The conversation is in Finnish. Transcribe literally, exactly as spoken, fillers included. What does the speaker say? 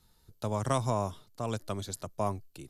rahaa tallettamisesta pankkiin.